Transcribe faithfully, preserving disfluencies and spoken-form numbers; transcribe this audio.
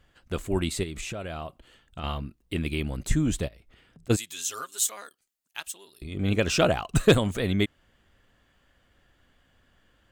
the forty-save shutout um, in the game on Tuesday. Does he deserve the start? Absolutely. I mean, he got a shutout, and he made